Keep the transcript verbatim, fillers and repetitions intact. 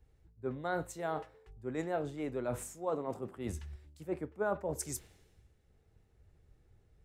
de maintien de l'énergie et de la foi dans l'entreprise qui fait que peu importe ce qui se passe,